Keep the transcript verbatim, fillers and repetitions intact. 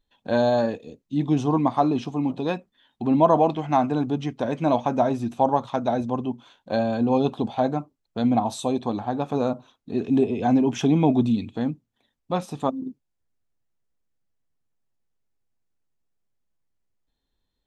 آه، يجوا يزوروا المحل يشوفوا المنتجات. وبالمره برضو احنا عندنا البيدج بتاعتنا، لو حد عايز يتفرج، حد عايز برضو آه، اللي هو يطلب حاجه، فاهم، من على السايت ولا حاجه. ف يعني الاوبشنين موجودين، فاهم. بس ف